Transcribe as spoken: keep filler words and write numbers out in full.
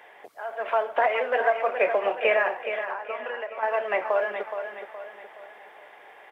Hace falta, es verdad, porque como quiera, al hombre le pagan mejor, mejor, mejor.